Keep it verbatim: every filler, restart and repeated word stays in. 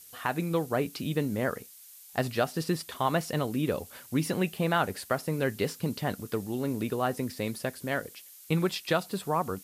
having the right to even marry, as Justices Thomas and Alito recently came out expressing their discontent with the ruling legalizing same-sex marriage, in which Justice Roberts